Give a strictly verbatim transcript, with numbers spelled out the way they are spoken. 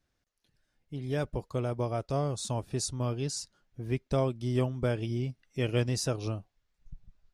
Il y a pour collaborateurs son fils Maurice, Victor-Guillaume Barrier et René Sergent.